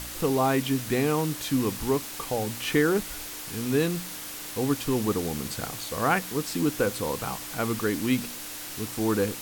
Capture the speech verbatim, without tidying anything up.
Elijah down to a brook called Cherith, and then over to a widow woman's house. All right, let's see what that's all about. Have a great week. Look forward to